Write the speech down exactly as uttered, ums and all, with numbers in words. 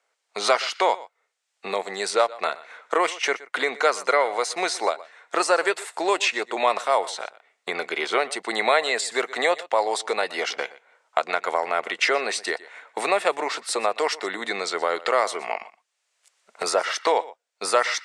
«За что?» Но внезапно росчерк клинка здравого смысла разорвет в клочья туман хаоса, и на горизонте понимания сверкнет полоска надежды. Однако волна обреченности вновь обрушится на то, что люди называют разумом. «За что? За что?»